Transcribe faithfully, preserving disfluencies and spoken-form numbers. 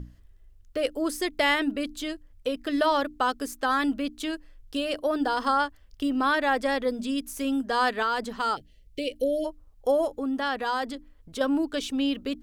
ते उस टैम बिच्च इक ल्हौर पाकिस्तान बिच्च केह् होंदा हा कि महाराजा रंजीत सिंह दा राज हा ते ओह् ओह् उं'दा राज जम्मू कश्मीर बिच्च